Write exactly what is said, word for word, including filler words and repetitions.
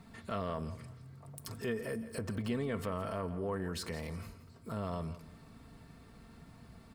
Um, at, at the beginning of a, a Warriors game, um,